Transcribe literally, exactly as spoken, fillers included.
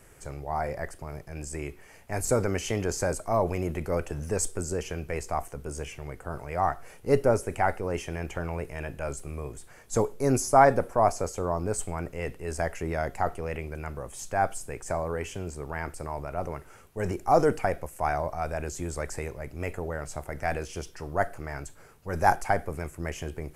and Y exponent and Z. And so the machine just says, oh, we need to go to this position based off the position we currently are. It does the calculation internally and it does the moves. So inside the processor on this one, it is actually uh, calculating the number of steps, the accelerations, the ramps, and all that other one. Where the other type of file uh, that is used, like say like makerware and stuff like that, is just direct commands, where that type of information is being